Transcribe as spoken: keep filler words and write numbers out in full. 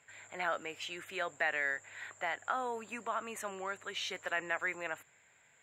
and how it makes you feel better that, oh, you bought me some worthless shit that I'm never even gonna